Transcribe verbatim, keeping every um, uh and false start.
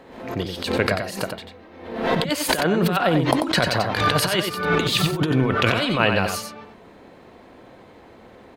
nicht begeistert. Gestern war ein guter Tag, das heißt, ich wurde nur dreimal nass.